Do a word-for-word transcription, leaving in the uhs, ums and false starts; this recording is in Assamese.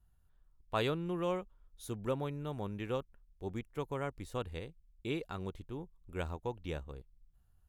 পায়ন্নুৰৰ সুব্ৰমণ্য মন্দিৰত পবিত্ৰ কৰাৰ পিছতহে এই আঙঠিটো গ্ৰাহকক দিয়া হয়।